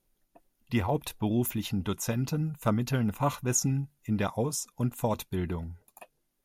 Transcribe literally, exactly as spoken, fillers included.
Die hauptberuflichen Dozenten vermitteln Fachwissen in der Aus- und Fortbildung.